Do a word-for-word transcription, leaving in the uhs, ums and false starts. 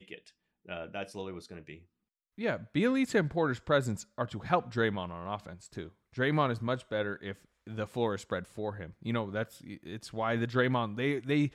it. Uh, that's literally what's going to be. Yeah, Bjelica and Porter's presence are to help Draymond on offense too. Draymond is much better if the floor is spread for him. You know, that's it's why the Draymond they they